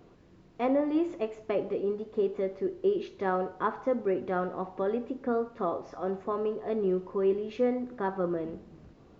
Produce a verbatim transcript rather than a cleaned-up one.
analyst expect the indicator to edge down after breakdown of political talks on forming a new coalition government